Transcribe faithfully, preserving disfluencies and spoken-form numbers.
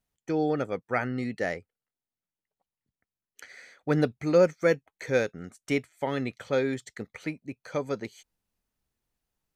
dawn of a brand new day. When the blood-red curtains did finally close to completely cover the